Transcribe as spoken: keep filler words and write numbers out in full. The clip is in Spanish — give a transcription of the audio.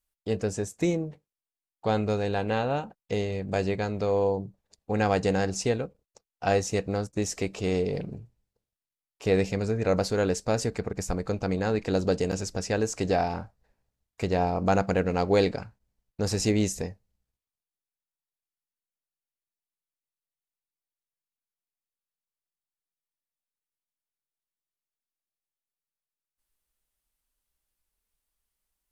Y entonces, tin, cuando de la nada eh, va llegando una ballena del cielo a decirnos dizque que, que dejemos de tirar basura al espacio, que porque está muy contaminado y que las ballenas espaciales que ya, que ya van a poner una huelga. No sé si viste.